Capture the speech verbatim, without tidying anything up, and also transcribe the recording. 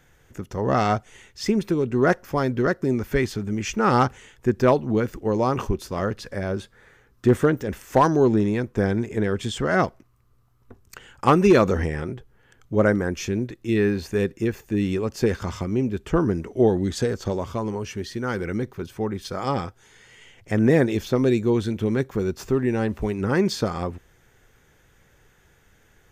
of Torah seems to go direct, flying directly in the face of the Mishnah that dealt with Orlan Chutz La'aretz as different and far more lenient than in Eretz Yisrael. On the other hand, what I mentioned is that if the, let's say, Chachamim determined, or we say it's Halacha L'Moshe Sinai, that a mikveh is forty sa'ah, and then if somebody goes into a mikveh that's thirty-nine point nine sa'ah,